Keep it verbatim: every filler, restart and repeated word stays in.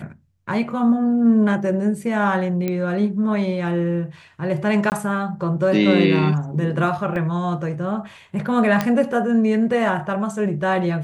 Hay como una tendencia al individualismo y al, al estar en casa con todo esto de Sí, la, del sí. trabajo remoto y todo. Es como que la gente está tendiente a estar más solitaria,